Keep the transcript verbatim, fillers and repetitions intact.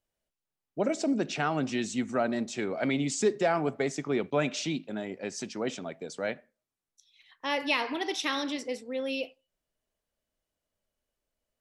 What are some of the challenges you've run into? I mean, you sit down with basically a blank sheet in a, a situation like this, right? Uh, yeah, one of the challenges is really